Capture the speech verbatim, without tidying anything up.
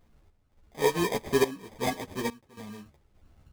Every accident is one accident too many.